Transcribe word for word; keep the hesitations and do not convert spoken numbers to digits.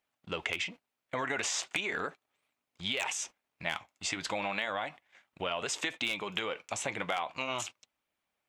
location. And we're going to go to sphere. Yes. Now, you see what's going on there, right? Well, this fifty ain't going to do it. I was thinking about mm,